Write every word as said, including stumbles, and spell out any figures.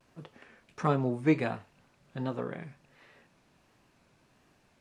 Primal Vigor, another rare.